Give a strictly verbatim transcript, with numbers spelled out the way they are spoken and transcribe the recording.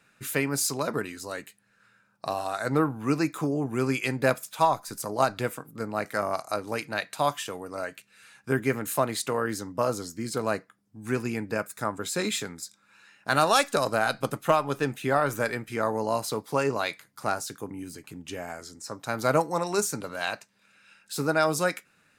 famous celebrities, like, uh, and they're really cool, really in-depth talks. It's a lot different than like a, a late night talk show where like they're giving funny stories and buzzes. These are like really in-depth conversations. And I liked all that, but the problem with N P R is that N P R will also play like classical music and jazz. And sometimes I don't want to listen to that. So then I was like,